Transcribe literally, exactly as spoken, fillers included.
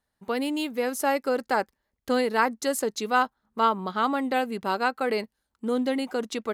कंपनींनी वेवसाय करतात थंय राज्य सचीवा वा म्हामंडळ विभागा कडेन नोंदणी करची पडटा.